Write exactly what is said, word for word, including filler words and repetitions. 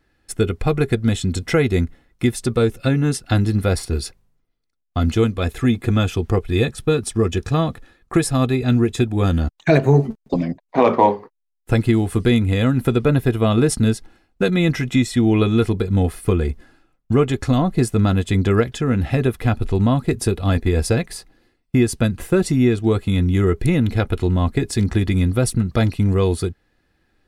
that a public admission to trading gives to both owners and investors. I'm joined by three commercial property experts, Roger Clark, Chris Hardy and Richard Werner. Hello, Paul. Morning. Hello, Paul. Thank you all for being here, and for the benefit of our listeners, let me introduce you all a little bit more fully. Roger Clark is the Managing Director and Head of Capital Markets at I P S X. He has spent thirty years working in European capital markets, including investment banking roles at